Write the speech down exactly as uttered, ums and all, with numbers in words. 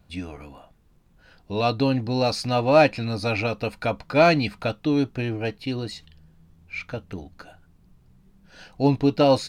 Дюрова. Ладонь была основательно зажата в капкане, в который превратилась шкатулка. Он пытался